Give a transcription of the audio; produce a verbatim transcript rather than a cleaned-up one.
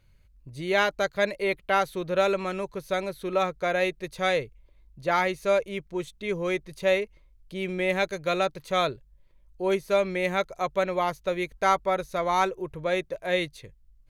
जिया तखन एकटा सुधरल मनुख सङ्ग सुलह करैत छै, जाहिसँ ई पुष्टि होइत छै कि मेहक गलत छल, ओहिसँ मेहक अपन वास्तविकता पर सवाल उठबैत अछि।